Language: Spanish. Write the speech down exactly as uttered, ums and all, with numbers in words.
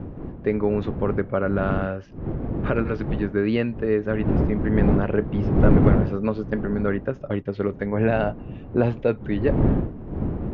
Tengo un soporte para las para los cepillos de dientes. Ahorita estoy imprimiendo una repisa también. Bueno, esas no se está imprimiendo ahorita. Ahorita solo tengo la, la estatuilla.